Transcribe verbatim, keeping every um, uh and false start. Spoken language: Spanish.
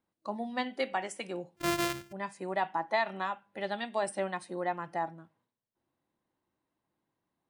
Comúnmente parece que busca una figura paterna, pero también puede ser una figura materna.